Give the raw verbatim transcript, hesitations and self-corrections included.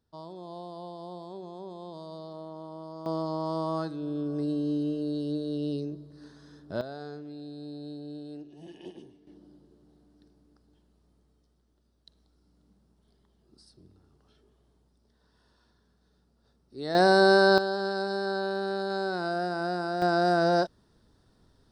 آمين. بسم الله الرحمن الرحيم. يا